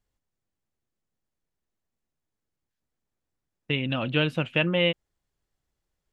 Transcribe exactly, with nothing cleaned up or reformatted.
Sí, no, yo al surfear me,